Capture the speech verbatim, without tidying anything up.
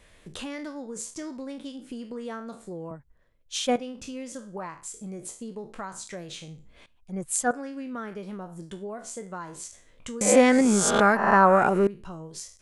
The candle was still blinking feebly on the floor, shedding tears of wax in its feeble prostration, and it suddenly reminded him of the dwarf's advice to examine his dark bower of repose.